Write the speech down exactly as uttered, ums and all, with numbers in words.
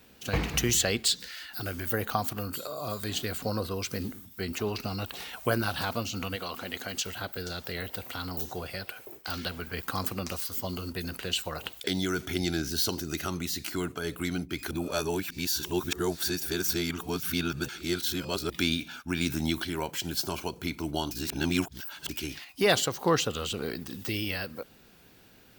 to two sites, and I'd be very confident, obviously, if one of those been been chosen on it. When that happens, and Donegal County Council is happy that they are, that planning will go ahead, and I would be confident of the funding being in place for it. In your opinion, is this something that can be secured by agreement? Because it must be really the nuclear option. It's not what people want. Yes, of course it is. The uh,